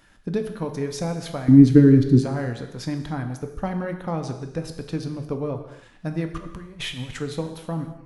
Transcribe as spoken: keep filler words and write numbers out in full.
The difficulty of satisfying these various desires at the same time is the primary cause of the despotism of the will, and the appropriation which results from it.